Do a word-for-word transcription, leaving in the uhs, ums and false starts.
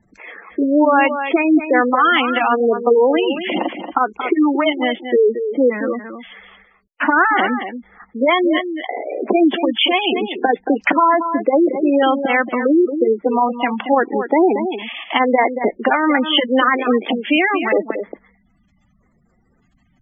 would change their mind on the belief of two witnesses to crime, then things would change. But because they feel their belief is the most important thing, and that the government should not interfere with